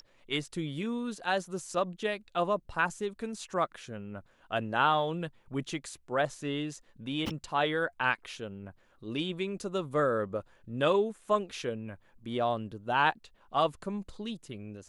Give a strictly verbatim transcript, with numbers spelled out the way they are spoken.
is to use as the subject of a passive construction a noun which expresses the entire action, leaving to the verb no function beyond that of completing the